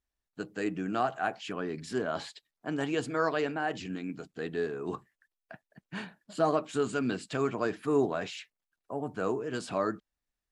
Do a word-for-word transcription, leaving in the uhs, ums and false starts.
that they do not actually exist and that he is merely imagining that they do. Solipsism is totally foolish, although it is hard